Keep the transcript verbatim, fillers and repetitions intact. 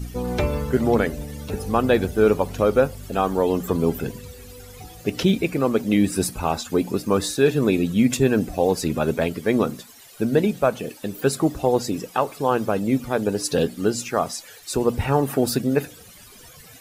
Good morning. It's Monday the third of October and I'm Roland from Milford. The key economic news this past week was most certainly the U-turn in policy by the Bank of England. The mini-budget and fiscal policies outlined by new Prime Minister Liz Truss saw the pound fall significantly.